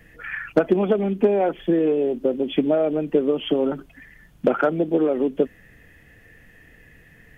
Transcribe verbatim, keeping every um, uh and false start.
Lastimosamente, hace aproximadamente dos horas, bajando por la ruta